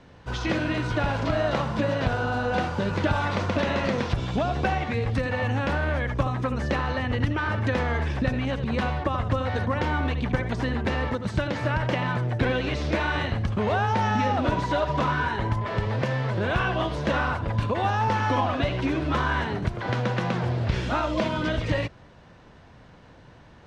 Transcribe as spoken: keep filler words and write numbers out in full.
Shooting stars will fill up the dark space. Well, baby, did it hurt? Falling from the sky, landing in my dirt. Let me help you up off of the ground. Make you breakfast in bed with the sun side down. Girl, you shine. Whoa, you move so fine. I won't stop. Whoa, gonna make you mine. I wanna take